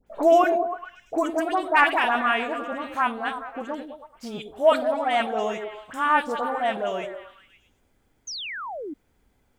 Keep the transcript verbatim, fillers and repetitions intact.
คุณคุณไม่ต้องการหน้ากากอนามัยถ้าคุณต้องทำนะคุณต้องฉีดพ่นทั้งโรงแรมเลยฆ่าเชื้อทั้งโรงแรมเลย